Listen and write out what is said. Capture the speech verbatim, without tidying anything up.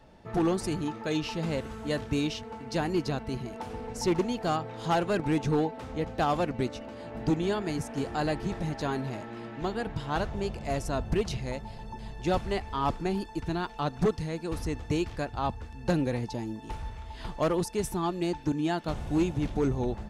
पुलों से ही कई शहर या देश जाने जाते हैं। सिडनी का हार्बर ब्रिज हो या टावर ब्रिज, दुनिया में इसकी अलग ही पहचान है। मगर भारत में एक ऐसा ब्रिज है जो अपने आप में ही इतना अद्भुत है कि उसे देखकर आप दंग रह जाएंगे। और उसके सामने दुनिया का कोई भी पुल हो